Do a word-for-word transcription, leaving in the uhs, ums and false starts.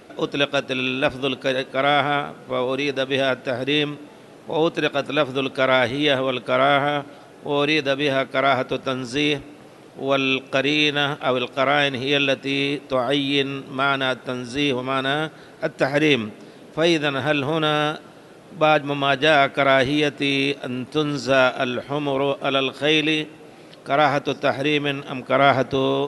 उतलक़त लफ़्ज़ुल कराहा व उरीद बिहा तहरीम व उतलक़त लफ़्ज़ुल कराहिय्यह वल कराहा व उरीद बिहा कराहतु तंज़ीह वल क़रीना अवल क़राइन हिय अल्लती तुअय्यिन माना तंज़ीह व माना अत-तहरीम फ़इज़न हल हुना बाद मा जा कराहियती अन तुन्ज़ा अल हुमरु अलल ख़ैली कराहतु तहरीमिन अम कराहतु